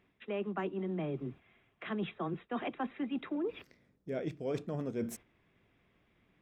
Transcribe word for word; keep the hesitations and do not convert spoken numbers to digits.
Schlägen bei Ihnen melden. Kann ich sonst noch etwas für Sie tun? Ja, ich bräuchte noch ein Rezept.